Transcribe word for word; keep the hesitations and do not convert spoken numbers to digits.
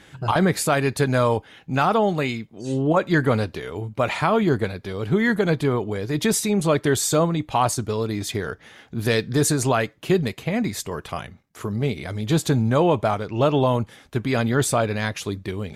I'm excited to know not only what you're going to do, but how you're going to do it, who you're going to do it with. It just seems like there's so many possibilities here that this is like kid in a candy store time for me. I mean, just to know about it, let alone to be on your side and actually doing it.